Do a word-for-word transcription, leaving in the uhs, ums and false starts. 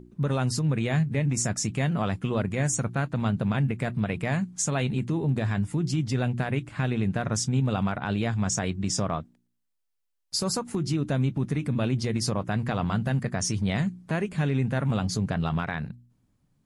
berlangsung meriah dan disaksikan oleh keluarga serta teman-teman dekat mereka. Selain itu, unggahan Fuji jelang Tarik Halilintar resmi melamar Aliyah Mas Said disorot. Sosok Fuji Utami Putri kembali jadi sorotan kala mantan kekasihnya, Tarik Halilintar melangsungkan lamaran.